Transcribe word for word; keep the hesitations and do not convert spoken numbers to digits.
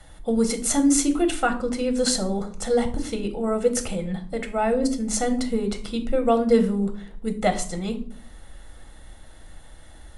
Or was it some secret faculty of the soul, telepathy or of its kin, that roused and sent her to keep her rendezvous with destiny?